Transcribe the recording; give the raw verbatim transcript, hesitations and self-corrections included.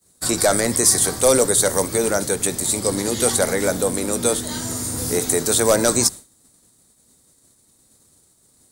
Lógicamente, todo lo que se rompió durante ochenta y cinco minutos se arregla en dos minutos. Este, entonces, bueno, no quise...